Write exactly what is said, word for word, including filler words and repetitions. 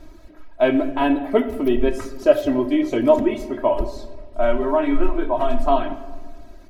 Um, and hopefully this session will do so, not least because uh, we're running a little bit behind time.